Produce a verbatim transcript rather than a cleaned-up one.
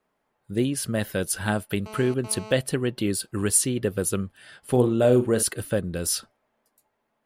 These methods have been proven to better reduce recidivism for low-risk offenders.